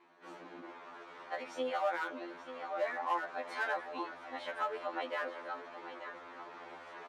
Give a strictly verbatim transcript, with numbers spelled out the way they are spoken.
As you see all around me, there are a ton of weeds. I should probably help my dad with them.